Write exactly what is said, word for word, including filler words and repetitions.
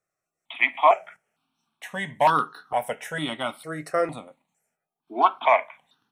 Tree bark? Tree bark off a tree. I got three tons of it. Wood bark?